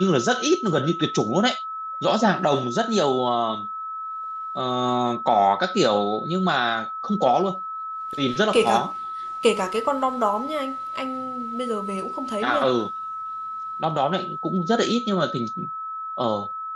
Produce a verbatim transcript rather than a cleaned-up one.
là rất ít, gần như tuyệt chủng luôn đấy. Rõ ràng đồng rất nhiều uh, uh, cỏ các kiểu nhưng mà không có luôn, tìm rất là Kể cả khó. kể cả cái con đom đóm nha anh. Anh bây giờ về cũng không thấy À luôn. ừ, đom đóm này cũng rất là ít nhưng mà thỉnh ờ